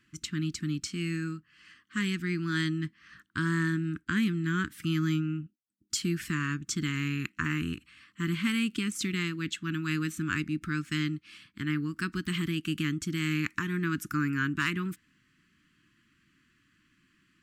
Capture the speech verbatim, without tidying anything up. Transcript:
twenty twenty-two. Hi, everyone. Um, I am not feeling too fab today. I had a headache yesterday, which went away with some ibuprofen, and I woke up with a headache again today. I don't know what's going on, but I don't